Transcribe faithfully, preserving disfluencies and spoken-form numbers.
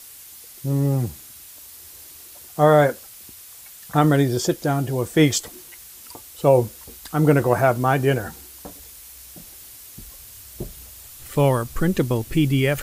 Mm. All right, I'm ready to sit down to a feast. So I'm going to go have my dinner. For printable P D F